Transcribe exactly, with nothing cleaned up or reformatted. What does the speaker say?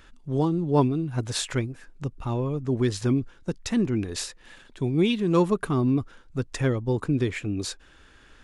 One woman had the strength, the power, the wisdom, the tenderness to meet and overcome the terrible conditions.